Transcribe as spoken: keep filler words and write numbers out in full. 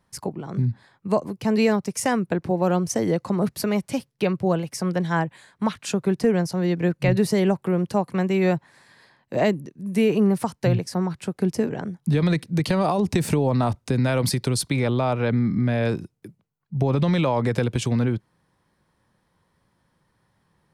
skolan. Mm. Vad, kan du ge något exempel på vad de säger komma upp som är ett tecken på liksom den här machokulturen som vi brukar, mm. du säger locker room talk, men det är ju det innefattar ju liksom machokulturen. Ja, men det, det kan vara allt ifrån att när de sitter och spelar med både de i laget eller personer ut